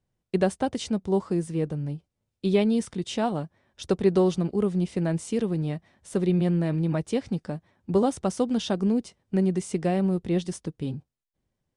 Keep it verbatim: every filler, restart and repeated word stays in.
и достаточно плохо изведанной, и я не исключала, что при должном уровне финансирования современная мнемотехника была способна шагнуть на недосягаемую прежде ступень.